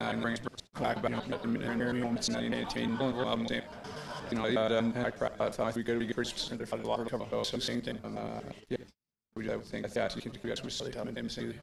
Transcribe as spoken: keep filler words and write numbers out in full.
brings back back up in there you want to maintain um you know um I thought we got to get Christmas and there a lot of cover so same thing uh yeah we I think that you can guys we still have them say